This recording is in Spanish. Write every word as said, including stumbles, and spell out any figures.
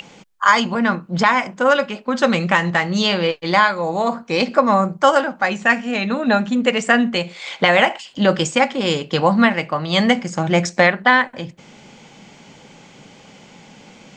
Ay, bueno, ya todo lo que escucho me encanta, nieve, lago, bosque, es como todos los paisajes en uno, qué interesante. La verdad que lo que sea que, que vos me recomiendes, que sos la experta,